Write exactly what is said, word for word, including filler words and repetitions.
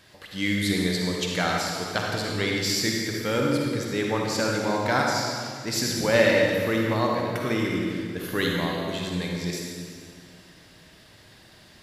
using as much gas, but that doesn't really suit the firms because they want to sell you more gas. This is where the free market, clearly the free market, which doesn't exist